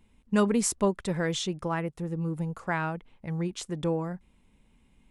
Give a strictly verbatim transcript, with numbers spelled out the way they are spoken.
Nobody spoke to her as she glided through the moving crowd and reached the door.